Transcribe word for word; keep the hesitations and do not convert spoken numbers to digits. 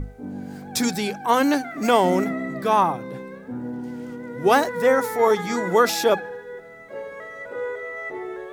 to the unknown God. What therefore you worship